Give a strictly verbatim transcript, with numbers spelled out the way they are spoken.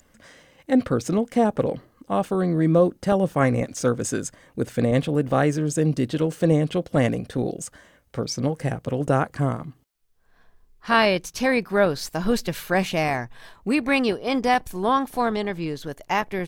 And Personal Capital, offering remote telefinance services with financial advisors and digital financial planning tools. personal capital dot com. Hi, it's Terry Gross, the host of Fresh Air. We bring you in-depth, long-form interviews with actors,